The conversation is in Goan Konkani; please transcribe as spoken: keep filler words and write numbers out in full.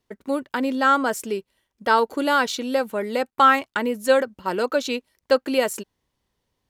घटमूट आनी लांब आसली, दावखुलां आशिल्ले व्हडले पांय आनी जड भालो कशी तकली आसली.